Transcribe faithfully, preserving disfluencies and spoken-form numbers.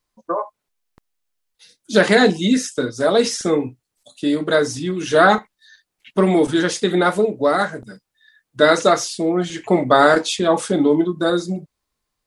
Já realistas, elas são, porque o Brasil já promoveu, já esteve na vanguarda das ações de combate ao fenômeno das